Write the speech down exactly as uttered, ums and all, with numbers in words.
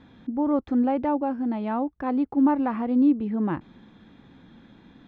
बर' थुनलाइ दावगाहोनायाव काली कुमार लाहारीनि बिहोमा।